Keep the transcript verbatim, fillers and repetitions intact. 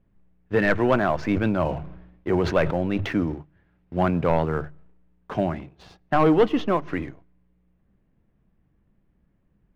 than everyone else, even though it was like only two one dollar coins. Now, I will just note for you,